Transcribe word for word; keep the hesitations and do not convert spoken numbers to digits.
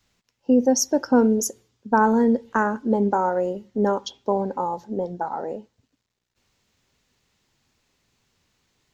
He thus becomes Valin a-Minbari, not born of Minbari.